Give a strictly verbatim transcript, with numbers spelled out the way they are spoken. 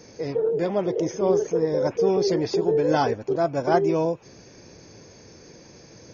ברמן וקיסוס רצו שהם ישירו בלייב. אתה יודע, ברדיו